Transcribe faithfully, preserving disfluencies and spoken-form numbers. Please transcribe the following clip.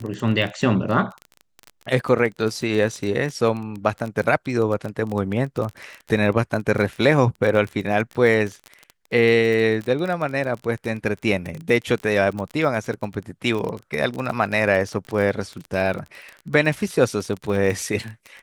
porque son de acción, ¿verdad? Es correcto, sí, así es. Son bastante rápidos, bastante movimiento, tener bastante reflejos, pero al final, pues, eh, de alguna manera, pues, te entretiene. De hecho, te motivan a ser competitivo, que de alguna manera eso puede resultar beneficioso, se puede decir.